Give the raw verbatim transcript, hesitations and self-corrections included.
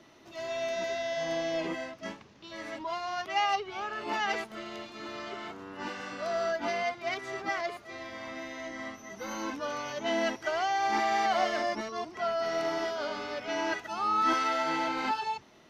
Из моря верности, море вечности, до моряка, до моряка.